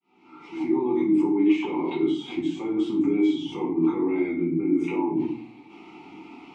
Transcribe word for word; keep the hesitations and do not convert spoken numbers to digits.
You're looking for witch doctors. He spoke some verses from the Quran and moved on.